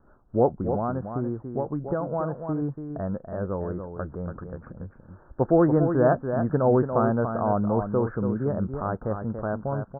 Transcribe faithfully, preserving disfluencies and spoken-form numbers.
what we want to see, what we don't want to see, and as always, our game predictions. Before we get into that, you can always find us on most social media and podcasting platforms